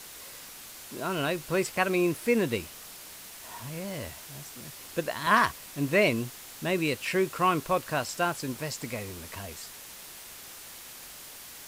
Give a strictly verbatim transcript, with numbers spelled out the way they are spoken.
I don't know, Police Academy Infinity. Yeah, that's nice. But, ah, and then maybe a true crime podcast starts investigating the case.